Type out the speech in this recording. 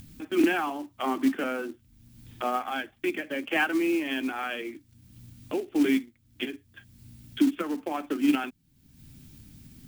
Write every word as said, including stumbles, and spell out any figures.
I do now uh, because uh, I speak at the academy, and I hopefully get to several parts of the United